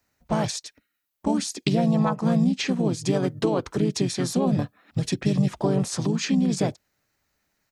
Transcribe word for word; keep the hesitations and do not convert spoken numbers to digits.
Пасть. Пусть я не могла ничего сделать до открытия сезона, но теперь ни в коем случае нельзя